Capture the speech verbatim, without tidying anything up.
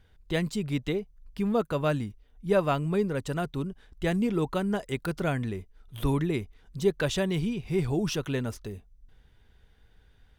त्यांची गीते किंवा कवाली या वाङ्मयीन रचनांतून त्यांनी लोकांना एकत्र आणले, जोडले जे कशानेही हे होऊ शकले नसते.